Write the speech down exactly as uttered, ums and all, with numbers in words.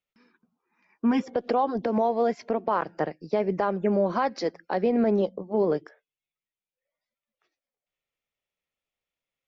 Ми з Петром домовились про бартер: я віддам йому гаджет, а він мені — вулик.